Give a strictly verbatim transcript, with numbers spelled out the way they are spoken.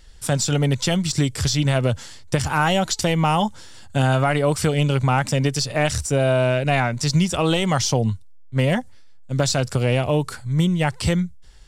Fans zullen hem in de Champions League gezien hebben tegen Ajax tweemaal. Uh, waar hij ook veel indruk maakte. En dit is echt... Uh, nou ja, het is niet alleen maar Son meer. En bij Zuid-Korea ook Min Ja Kim.